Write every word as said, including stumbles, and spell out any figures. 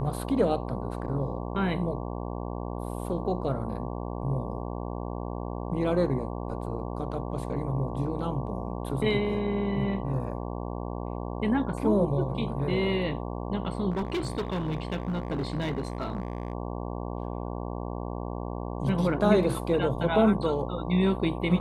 まあ、好きではあったんですけど、はい。もうそこからね、もう見られるやつ片っ端から今もう十何本続けて、えー、ええ、なんかその今日時っもね、て、なんかそのロケ地とかも行きたくなったりしないですか？なんかほら、行きたニューヨークいですけど、ほだったら、とんちょっとどニューヨーク行ってみ